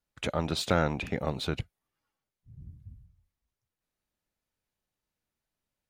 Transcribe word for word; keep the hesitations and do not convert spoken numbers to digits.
"To understand," he answered.